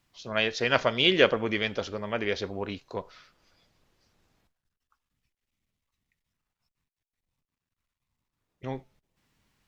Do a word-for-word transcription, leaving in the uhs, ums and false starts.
Se non hai, se hai una famiglia, proprio diventa, secondo me, devi essere proprio ricco. Non-